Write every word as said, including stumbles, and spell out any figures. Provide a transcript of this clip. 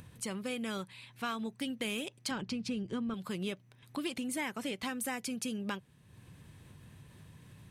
chấm vê en vào mục Kinh tế, chọn chương trình Ươm mầm khởi nghiệp. Quý vị thính giả có thể tham gia chương trình bằng